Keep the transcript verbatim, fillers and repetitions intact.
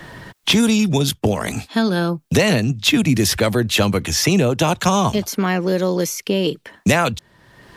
Judy was boring. Hello. Then Judy discovered Chumba Casino dot com. It's my little escape. Now